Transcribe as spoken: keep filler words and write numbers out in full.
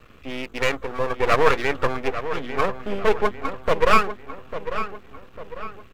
si diventa un modo di lavoro, diventa un destino, con questo grande